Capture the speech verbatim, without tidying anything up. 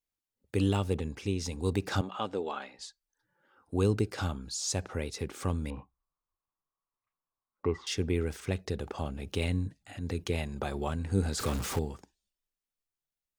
beloved and pleasing, will become otherwise, will become separated from me. This should be reflected upon again and again by one who has gone forth.